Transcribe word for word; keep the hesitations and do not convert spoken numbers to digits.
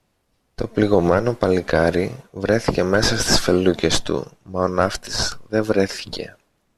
Το πληγωμένο παλικάρι βρέθηκε μέσα στις φελούκες του, μα ο ναύτης δε βρέθηκε.